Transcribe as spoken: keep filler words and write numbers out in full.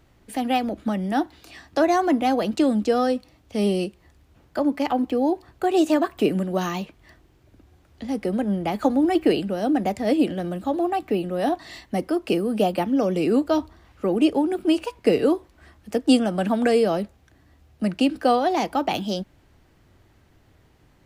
Phan Rang một mình á. Tối đó mình ra quảng trường chơi thì có một cái ông chú có đi theo bắt chuyện mình hoài. Là kiểu mình đã không muốn nói chuyện rồi á, mình đã thể hiện là mình không muốn nói chuyện rồi á, mà cứ kiểu gà gẫm lộ liễu cơ, rủ đi uống nước miếng các kiểu. Tất nhiên là mình không đi rồi. Mình kiếm cớ là có bạn hẹn.